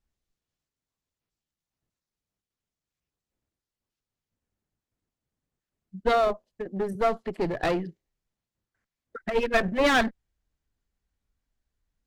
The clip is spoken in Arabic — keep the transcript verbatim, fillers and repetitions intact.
بالظبط بالظبط كده، ايوه. هي مبنيه على